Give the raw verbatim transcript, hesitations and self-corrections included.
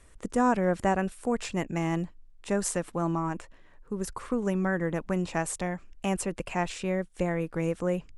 the daughter of that unfortunate man, Joseph Wilmot, who was cruelly murdered at Winchester," answered the cashier very gravely.